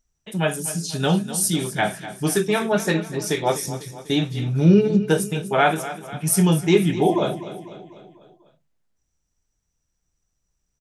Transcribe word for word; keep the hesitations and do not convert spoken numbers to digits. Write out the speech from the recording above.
Mas assistir, não consigo, cara. Você tem alguma série que você gosta assim, que teve muitas temporadas e que se manteve boa?